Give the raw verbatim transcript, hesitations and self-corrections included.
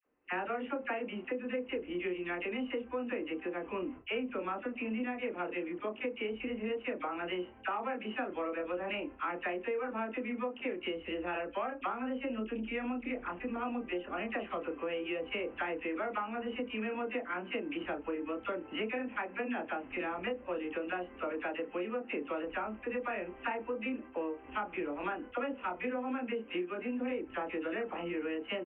হ্যাঁ দর্শক, তাই বিস্তারিত দেখতে ভিডিওটি না টেনে শেষ পর্যন্ত দেখতে থাকুন। এই তো মাত্র তিন দিন আগে ভারতের বিপক্ষে টেস্ট সিরিজ হেরেছে বাংলাদেশ, তা আবার বিশাল বড় ব্যবধানে। আর তাই তো এবার ভারতের বিপক্ষে টেস্ট সিরিজ হারার পর বাংলাদেশের নতুন ক্রীড়ামন্ত্রী আসিফ মাহমুদ বেশ অনেকটা সতর্ক হয়ে গিয়েছে। তাই তো এবার বাংলাদেশের টিমের মধ্যে আনছেন বিশাল পরিবর্তন, যেখানে থাকবেন না তাসকিন আহমেদ ও লিটন দাস, তবে তাদের পরিবর্তে দলে চান্স পেতে পারেন সাইফুদ্দিন ও সাব্বির রহমান। তবে সাব্বির রহমান বেশ দীর্ঘদিন ধরেই জাতীয় দলের বাইরে রয়েছেন।